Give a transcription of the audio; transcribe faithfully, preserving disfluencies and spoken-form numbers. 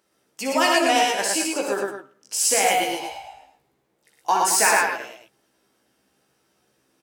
Do you mind, man? Uh, Steve Clifford said on Saturday